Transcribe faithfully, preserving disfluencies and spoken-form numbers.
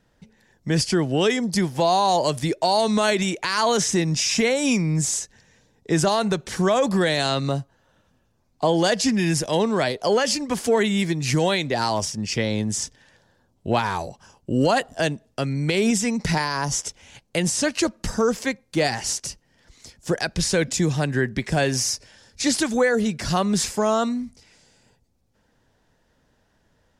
Mister William Duvall of the almighty Alice in Chains is on the program. A legend in his own right. A legend before he even joined Alice in Chains. Wow. What an amazing past and such a perfect guest for episode two hundred because just of where he comes from.